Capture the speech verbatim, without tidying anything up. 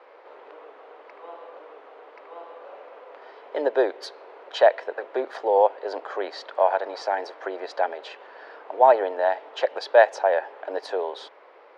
In the boot, check that the boot floor isn't creased or had any signs of previous damage. And while you're in there, check the spare tyre and the tools.